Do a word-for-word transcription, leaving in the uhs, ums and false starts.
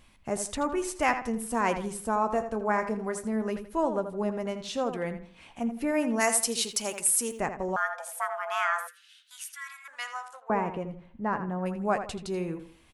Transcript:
As Toby stepped inside, he saw that the wagon was nearly full of women and children, and fearing lest he should take a seat that belonged to someone else, he stood in the middle of the wagon, not knowing what to do.